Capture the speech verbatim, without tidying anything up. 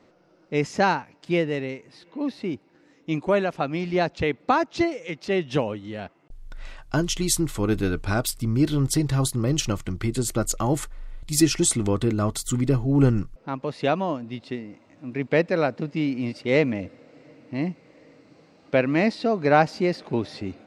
e sa chiedere scusi, in quella famiglia c'è pace e c'è gioia. Anschließend forderte der Papst die mehreren zehntausend Menschen auf dem Petersplatz auf, diese Schlüsselworte laut zu wiederholen. Possiamo, dice, ripeterla tutti insieme. Eh? Permesso, grazie, scusi.